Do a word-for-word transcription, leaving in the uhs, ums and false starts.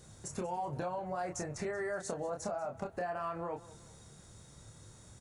To all dome lights interior, so let's uh, put that on real quick.